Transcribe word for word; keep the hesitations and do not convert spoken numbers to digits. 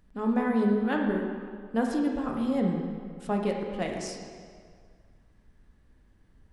Now, Marion, remember, nothing about him if I get the place.